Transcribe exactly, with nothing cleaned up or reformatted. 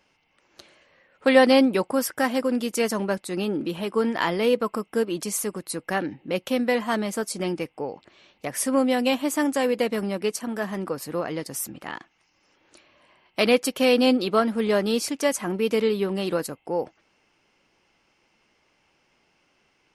훈련은 요코스카 해군기지에 정박 중인 미 해군 알레이버크급 이지스 구축함 맥캠벨함에서 진행됐고 약 이십 명의 해상자위대 병력이 참가한 것으로 알려졌습니다. 엔에이치케이는 이번 훈련이 실제 장비들을 이용해 이루어졌고